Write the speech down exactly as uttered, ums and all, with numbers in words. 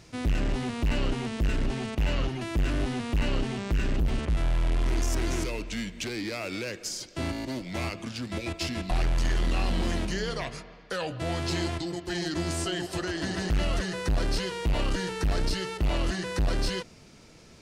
Esse é o D J Alex, o magro de Monte. Aqui na Mangueira é o bonde do peru sem freio. Fica de, fica de, fica de